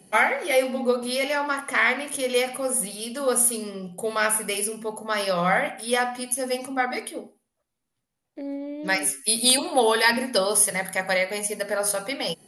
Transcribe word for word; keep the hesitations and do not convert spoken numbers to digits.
E aí o bulgogi, ele é uma carne que ele é cozido, assim, com uma acidez um pouco maior, e a pizza vem com barbecue. Hum, Mas, e, e um molho agridoce, né? Porque a Coreia é conhecida pela sua pimenta.